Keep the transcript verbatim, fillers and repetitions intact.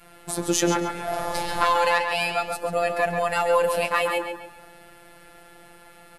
Constitucional. Ahora eh, vamos con Robert Carmona, Borge Aiden.